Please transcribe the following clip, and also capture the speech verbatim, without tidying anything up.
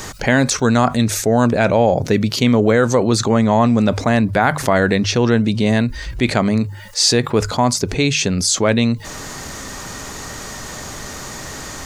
Parents were not informed at all. They became aware of what was going on when the plan backfired and children began becoming sick with constipation, sweating,